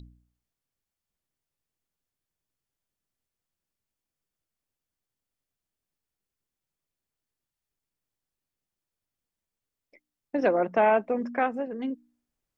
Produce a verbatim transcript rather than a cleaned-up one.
Mas agora está tão de casa, nem